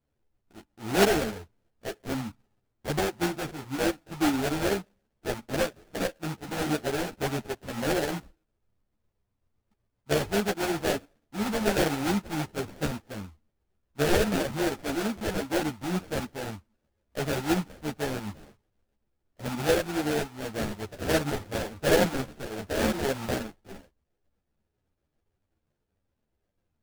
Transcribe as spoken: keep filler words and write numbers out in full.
literally. And I don't think this is meant to be literal. I don't expect them to do it. I don't think it's a command. But I think it means that even when they're reaching for something, they're in that here. So anytime I go to do something, as I reach for things, and whatever it is, you're going to get the head of the head, the head of the head, the head of the head.